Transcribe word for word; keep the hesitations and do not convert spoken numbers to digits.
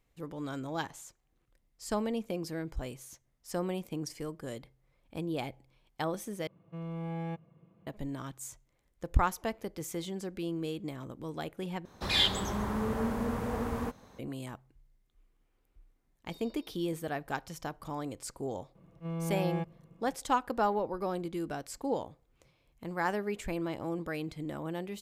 miserable nonetheless. So many things are in place. So many things feel good. And yet, Ellis is up in knots. The prospect that decisions are being made now that will likely have me up. I think the key is that I've got to stop calling it school, saying, let's talk about what we're going to do about school, and rather retrain my own brain to know and understand